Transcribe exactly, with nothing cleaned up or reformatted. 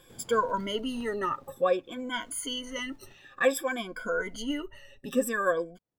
or maybe you're not quite in that season, I just want to encourage you because there are